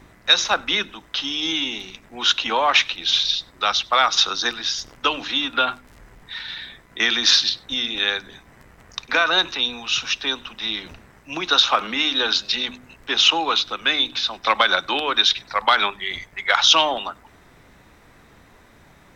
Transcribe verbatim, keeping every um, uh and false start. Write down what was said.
É sabido que os quiosques das praças, eles dão vida, eles e, é, garantem o sustento de muitas famílias, de pessoas também que são trabalhadores, que trabalham de, de garçom,